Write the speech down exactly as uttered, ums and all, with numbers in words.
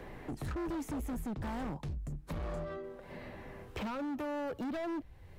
숨길 수 있었을까요? 변도 이런